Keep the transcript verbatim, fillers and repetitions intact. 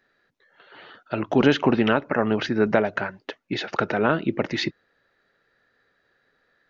El curs és coordinat per la Universitat d'Alacant i Softcatalà hi participen.